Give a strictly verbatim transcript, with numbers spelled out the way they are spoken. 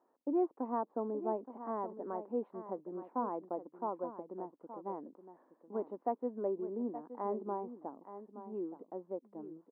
It is perhaps only right to add that my patience has been tried by the progress of domestic events, which affected Lady Lena and myself, viewed as victims.